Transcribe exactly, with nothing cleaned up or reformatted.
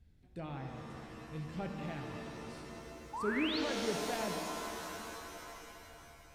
diet and cut calories. So you cut your fat